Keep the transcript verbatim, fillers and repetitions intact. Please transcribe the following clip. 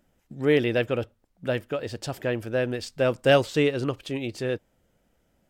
really they've got a they've got it's a tough game for them. It's they'll they'll see it as an opportunity to